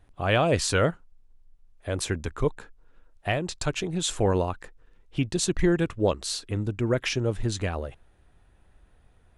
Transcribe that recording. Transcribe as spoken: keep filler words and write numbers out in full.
"Aye, aye, sir," answered the cook, and, touching his forelock, he disappeared at once in the direction of his galley.